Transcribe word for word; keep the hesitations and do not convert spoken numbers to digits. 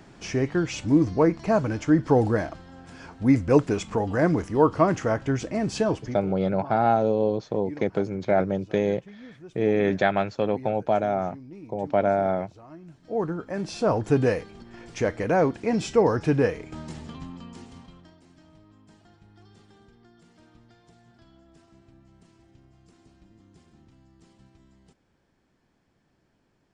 Shaker Smooth White Cabinetry Program. We've built this program with your contractors and salespeople. Están muy enojados o que pues realmente eh, llaman solo como para como para order and sell today. Check it out in store today.